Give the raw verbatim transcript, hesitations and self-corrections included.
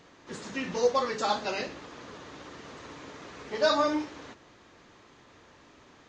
स्थिति दो पर विचार करें। जब हम